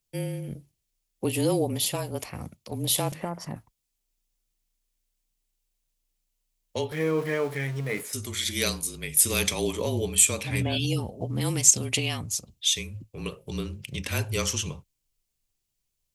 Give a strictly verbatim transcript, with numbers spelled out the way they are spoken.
嗯，我觉得我们需要一个谈，我们需要需要谈。OK OK OK，你每次都是这个样子，每次都来找我说哦，我们需要我谈一谈。没有，我没有每次都是这个样子。行，我们我们你谈，你要说什么？